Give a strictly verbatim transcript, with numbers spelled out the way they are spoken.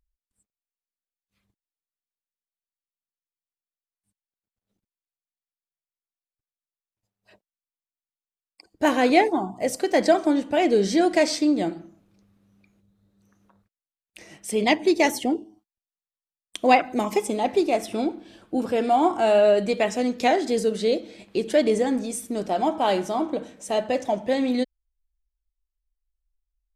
Par ailleurs, est-ce que tu as déjà entendu parler de géocaching? C'est une application. Ouais, mais en fait, c'est une application où vraiment euh, des personnes cachent des objets et tu as des indices. Notamment, par exemple, ça peut être en plein milieu